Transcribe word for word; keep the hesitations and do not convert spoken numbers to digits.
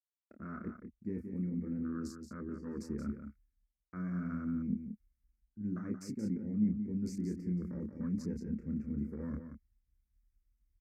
uh, give Union Berliners a result here. Um, Leipzig are the only Bundesliga team without points yet in twenty twenty-four.